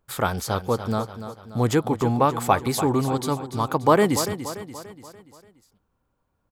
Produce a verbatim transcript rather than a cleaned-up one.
फ्रांसाक वतना म्हज्या कुटुंबाक फाटीं सोडून वचप म्हाका बरें दिसना.